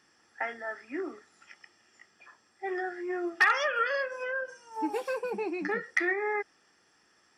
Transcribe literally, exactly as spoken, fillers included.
I love you. I love you. I love you. Good girl.